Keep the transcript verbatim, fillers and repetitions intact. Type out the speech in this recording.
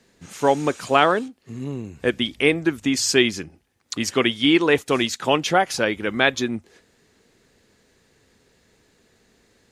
from McLaren mm. at the end of this season. He's got a year left on his contract, so you can imagine